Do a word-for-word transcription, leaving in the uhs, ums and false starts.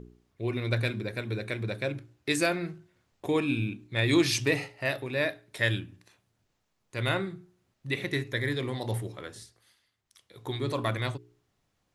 وقول انه ده كلب ده كلب ده كلب ده كلب، اذا كل ما يشبه هؤلاء كلب. تمام. دي حته التجريد اللي هم ضافوها بس. الكمبيوتر بعد ما ياخد